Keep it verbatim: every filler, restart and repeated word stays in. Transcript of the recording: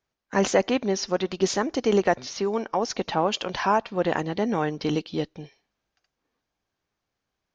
Als Ergebnis wurde die gesamte Delegation ausgetauscht und Hart wurde einer der neuen Delegierten.